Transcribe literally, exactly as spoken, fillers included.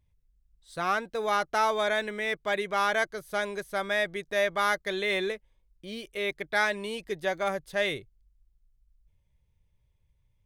शान्त वातावरणमे परिवारक सङ्ग समय बितयबाक लेल ई एक टा नीक जगह छै।